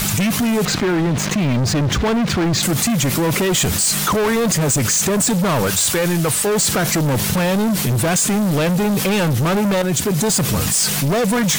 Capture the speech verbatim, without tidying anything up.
deeply experienced teams in twenty-three strategic locations. Corient has extensive knowledge spanning the full spectrum of planning, investing, lending, and money management disciplines. Leverage